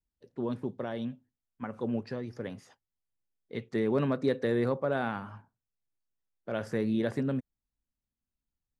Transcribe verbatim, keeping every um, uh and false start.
estuvo en su prime, marcó mucha diferencia. Este, bueno, Matías, te dejo para, para seguir haciendo